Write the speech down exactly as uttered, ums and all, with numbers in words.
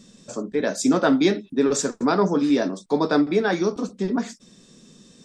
frontera, sino también de los hermanos bolivianos, como también hay otros temas